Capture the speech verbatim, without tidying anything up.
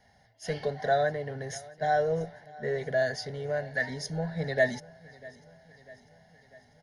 se encontraban en un estado de degradación y vandalismo generalizado.